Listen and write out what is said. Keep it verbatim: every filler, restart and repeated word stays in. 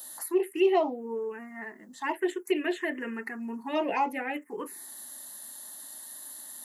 محصور فيها. ومش عارفة شُفتِ المشهد لمّا كان منهار وقعد يعيط في أوضته؟